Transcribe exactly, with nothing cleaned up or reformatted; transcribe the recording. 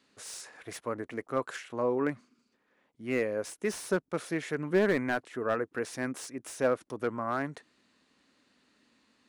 responded Lecoq slowly. Yes, this supposition very naturally presents itself to the mind.